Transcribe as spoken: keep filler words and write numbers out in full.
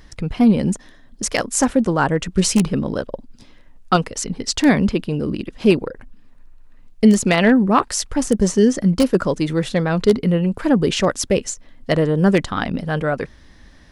companions, the scout suffered the latter to precede him a little, Uncas in his turn taking the lead of Heyward. In this manner, rocks, precipices, and difficulties were surmounted in an incredibly short space that at another time and under other